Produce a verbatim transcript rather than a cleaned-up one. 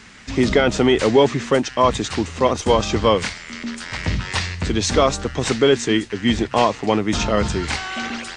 He's going to meet a wealthy French artist called Francois Chevaux to discuss the possibility of using art for one of his charities.